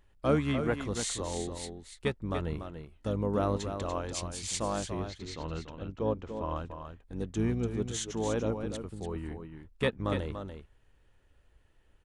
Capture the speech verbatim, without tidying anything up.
O ye reckless souls, get money, though morality dies and society is dishonoured and God defied, and the doom of the destroyed opens before you. Get money.